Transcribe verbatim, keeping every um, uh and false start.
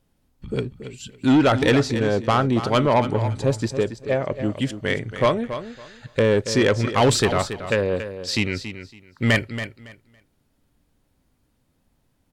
ødelagt alle sine barnlige drømme om, hvor fantastisk det er at blive gift med en konge, øh, til at hun afsætter øh, sin mand.